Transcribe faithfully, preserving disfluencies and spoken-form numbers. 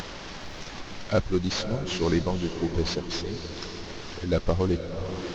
Applaudissements sur les bancs du groupe S R C. La parole est